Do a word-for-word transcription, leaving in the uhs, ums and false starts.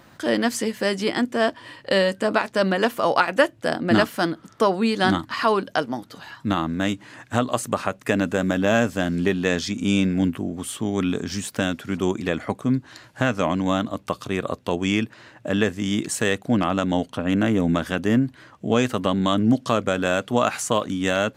نفسه. فادي أنت تابعت ملف أو أعددت ملفا نعم. طويلا نعم. حول الموضوع. نعم مي، هل أصبحت كندا ملاذا للاجئين منذ وصول جوستين ترودو إلى الحكم؟ هذا عنوان التقرير الطويل الذي سيكون على موقعنا يوم غد، ويتضمن مقابلات وإحصائيات